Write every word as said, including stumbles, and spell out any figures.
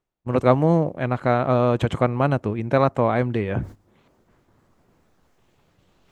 Menurut kamu enak, eh, cocokan mana tuh? Intel atau A M D ya?